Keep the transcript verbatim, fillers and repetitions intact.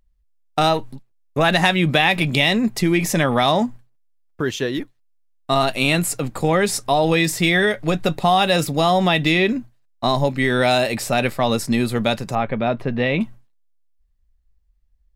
Uh, glad to have you back again, two weeks in a row. Appreciate you. Uh, Ants, of course, always here with the pod as well, my dude. I uh, hope you're uh, excited for all this news we're about to talk about today.